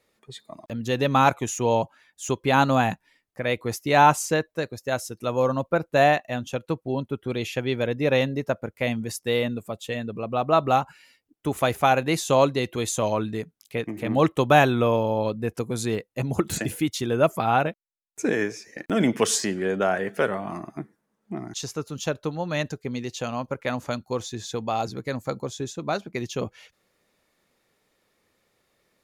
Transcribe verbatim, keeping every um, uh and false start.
M J De Marco, il suo, il suo piano è: crei questi asset, questi asset lavorano per te e a un certo punto tu riesci a vivere di rendita perché investendo, facendo bla bla bla bla, tu fai fare dei soldi ai tuoi soldi, che, mm-hmm. che è molto bello detto così, è molto sì. difficile da fare. Sì, sì, non impossibile dai, però... C'è stato un certo momento che mi dicevano: no, perché non fai un corso di S E O base? Perché non fai un corso di S E O base? Perché dicevo...